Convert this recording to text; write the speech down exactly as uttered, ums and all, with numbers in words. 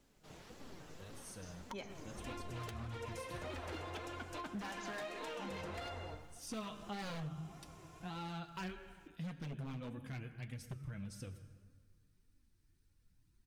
That's uh, yeah. That's what's going on with this. That's right. So, um, uh, I have been going over kind of, I guess, the premise of